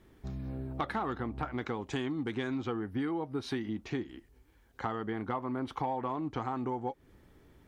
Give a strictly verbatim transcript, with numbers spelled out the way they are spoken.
A CARICOM technical team begins a review of the C E T. Caribbean governments called on to hand over